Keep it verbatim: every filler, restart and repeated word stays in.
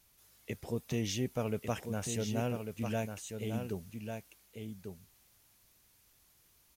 Est protégé par le parc national du lac Eildon.